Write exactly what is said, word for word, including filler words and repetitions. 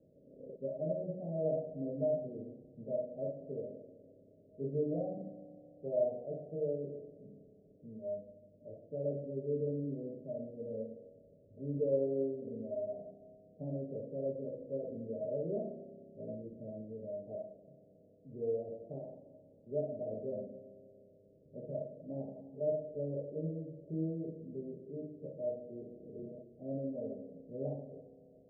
The entire molecule that X-ray. If you want for X-ray, you know, a skeletal reading, you can, you know, Google, you know, Chinese astrology expert in your area, and you can, you know, have your chart read by them. Okay, now let's go into the each of the, the animal life.